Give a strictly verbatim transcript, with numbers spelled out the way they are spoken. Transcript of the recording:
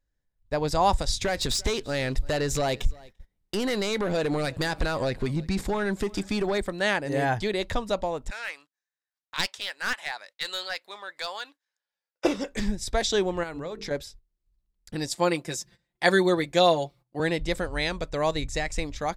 that was off a stretch of state land that is like in a neighborhood, and we're like mapping out, we're like, well, you'd be four hundred fifty feet away from that. And yeah. then, dude, it comes up all the time. I can't not have it. And then like when we're going, especially when we're on road trips, and it's funny because everywhere we go, we're in a different Ram, but they're all the exact same truck.